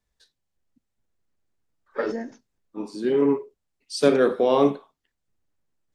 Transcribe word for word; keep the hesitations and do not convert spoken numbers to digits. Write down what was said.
Present. On Zoom, Senator Huang.